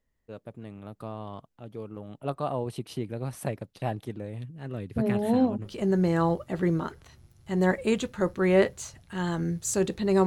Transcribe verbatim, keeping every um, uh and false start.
เกลือแป๊บหนึ่งแล้วก็เอาโยนลงแล้วก็เอาฉีกๆแล้วก็ใส่กับจานกินเลยอร่อยดีผักกาดขาว In the mail every month and they're age appropriate um, so depending on